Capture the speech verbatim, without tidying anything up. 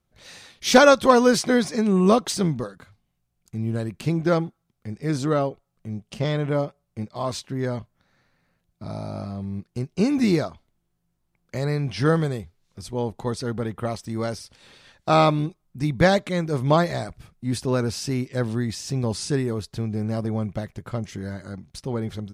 Shout out to our listeners in Luxembourg, in the United Kingdom, in Israel, in Canada, in Austria, um, in India, and in Germany, as well, of course, everybody across the U S. Um, the back end of my app used to let us see every single city I was tuned in. Now they went back to country. I, I'm still waiting for them